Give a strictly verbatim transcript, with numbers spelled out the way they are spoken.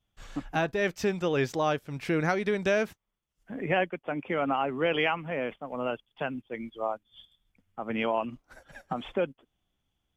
uh, Dave Tyndall is live from Troon. How are you doing, Dave? Yeah, good, thank you. And I really am here. It's not one of those pretend things where I'm having you on. I'm stood